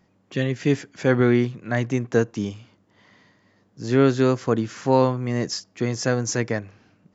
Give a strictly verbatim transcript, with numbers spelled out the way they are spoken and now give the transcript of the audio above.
twenty fifth February nineteen thirty zero zero forty four minutes twenty seven second